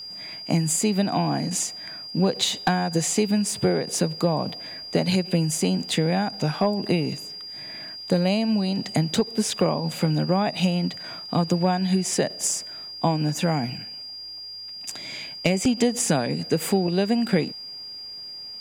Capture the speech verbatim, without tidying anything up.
and seven eyes, which are the seven spirits of God that have been sent throughout the whole earth. The Lamb went and took the scroll from the right hand of the one who sits on the throne. As he did so, the four living creatures